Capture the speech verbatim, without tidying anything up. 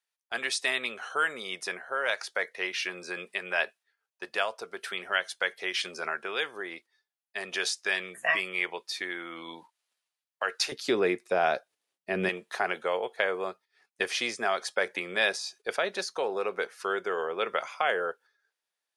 understanding her needs and her expectations, and, and that the delta between her expectations and our delivery, and just then exactly. being able to articulate that and then kind of go, okay, well, if she's now expecting this, if I just go a little bit further or a little bit higher,